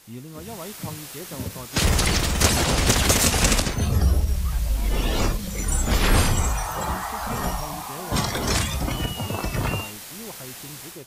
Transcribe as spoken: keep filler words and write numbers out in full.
而另外一位抗議者就代表。 抗議者話：只要係政府嘅